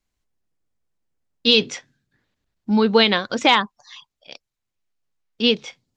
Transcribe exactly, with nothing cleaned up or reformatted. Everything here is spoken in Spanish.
It, muy buena. O sea, It.